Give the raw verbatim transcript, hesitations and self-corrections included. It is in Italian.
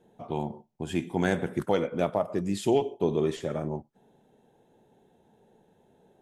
così com'è, perché poi la, la parte di sotto dove c'erano